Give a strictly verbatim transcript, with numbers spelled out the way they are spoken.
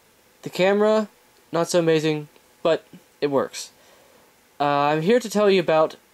The camera, not so amazing, but it works. Uh, I'm here to tell you about